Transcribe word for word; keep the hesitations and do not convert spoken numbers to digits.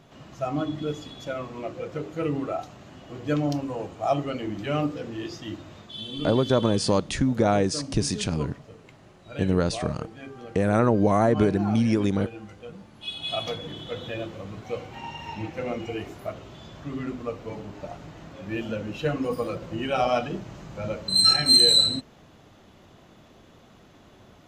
సమగ్ర శిక్షణ ఉన్న ప్రతి ఒక్కరు కూడా ఉద్యమంలో పాల్గొని విజయవంతం చేసి. I looked up and I saw two guys kiss each other in the restaurant, and I don't know why, but immediately my ముఖ్యమంత్రి పట్టు విడుపుల కోరుట వీళ్ళ విషయం లోపల తీరావాలి, వాళ్ళకు న్యాయం చేయాలని